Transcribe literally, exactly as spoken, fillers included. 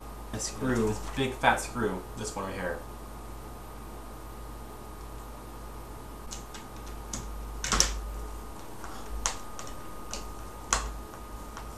a screw, this big fat screw, this one right here.